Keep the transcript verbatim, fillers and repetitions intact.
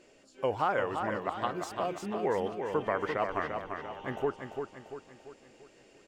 Ohio is one of the hottest spots in the world for barbershop harmony. And court and court and court and court and court.